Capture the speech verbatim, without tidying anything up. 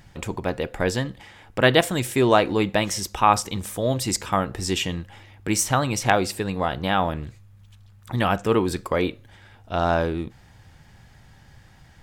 and talk about their present. But I definitely feel like Lloyd Banks' past informs his current position, but he's telling us how he's feeling right now. And, you know, I thought it was a great, uh,